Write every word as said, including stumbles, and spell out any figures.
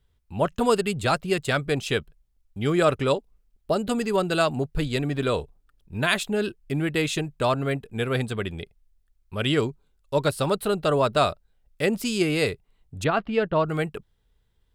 మొట్టమొదటి జాతీయ ఛాంపియన్షిప్ న్యూయార్క్లో పంతొమ్మిది వందల ముప్పై ఎనిమిదిలో నేషనల్ ఇన్విటేషన్ టోర్నమెంట్ నిర్వహించబడింది మరియు ఒక సంవత్సరం తరువాత ఎన్సిఏఏ జాతీయ టోర్నమెంట్.